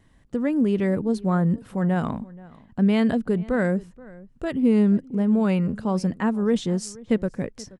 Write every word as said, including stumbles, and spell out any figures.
The ringleader was one Fourneau, a man of good birth, but whom Le Moyne calls an avaricious hypocrite.